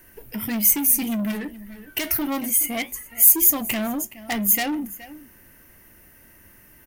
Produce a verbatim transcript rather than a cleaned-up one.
Rue Cécile Bleu, quatre-vingt-dix-sept, six cent quinze à Dzaoudz.